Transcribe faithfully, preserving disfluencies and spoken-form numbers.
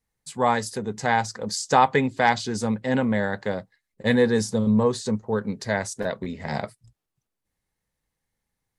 rise to the task of stopping fascism in America, and it is the most important task that we have.